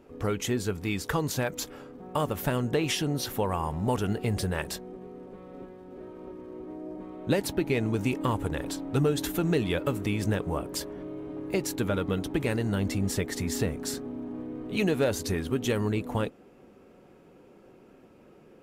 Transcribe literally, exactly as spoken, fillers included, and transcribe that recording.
Approaches of these concepts are the foundations for our modern internet. Let's begin with the ARPANET, the most familiar of these networks. Its development began in nineteen sixty-six. Universities were generally quite